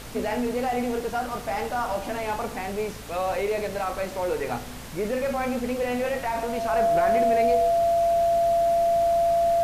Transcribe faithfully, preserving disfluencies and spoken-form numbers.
Design मिल जाएगा LED work के साथ, और फैन का ऑप्शन है यहाँ पर, फैन भी एरिया के अंदर आपका इंस्टॉल हो जाएगा। गीजर के पॉइंट की फिटिंग भी रहने वाले, टैप भी सारे ब्रांडेड मिलेंगे।